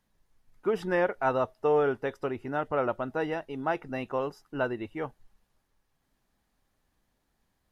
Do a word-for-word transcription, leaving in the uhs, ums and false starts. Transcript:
Kushner adaptó el texto original para la pantalla y Mike Nichols la dirigió.